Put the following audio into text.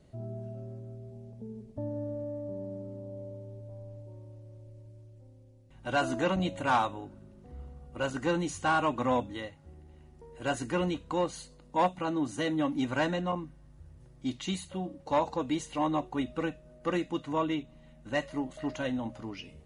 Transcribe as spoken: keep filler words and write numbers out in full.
Razgrni travu, razgrni staro groblje, razgrni kost opranu zemljom i vremenom i čistu koliko bistro ono koji prvi, prvi put voli vetru slučajnom pruži.